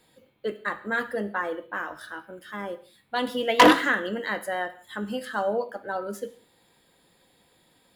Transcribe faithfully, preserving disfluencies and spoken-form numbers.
อึดอัดมากเกินไปหรือเปล่าคะคนไข้บางทีระยะห่างนี้มันอาจจะทำให้เขากับเรารู้สึก